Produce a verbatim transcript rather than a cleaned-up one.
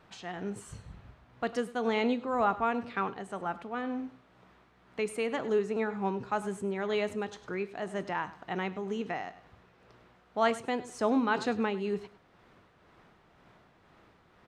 actions. But does the land you grew up on count as a loved one? They say that losing your home causes nearly as much grief as a death, and I believe it. While I spent so much of my youth